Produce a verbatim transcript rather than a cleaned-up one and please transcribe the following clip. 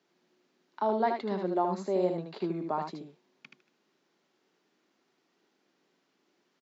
I would like to have a long stay in Kiribati.